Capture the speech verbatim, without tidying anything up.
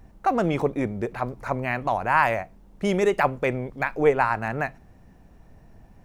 ก็มันมีคนอื่นทำทำงานต่อได้อะพี่ไม่ได้จำเป็นณเวลานั้นน่ะ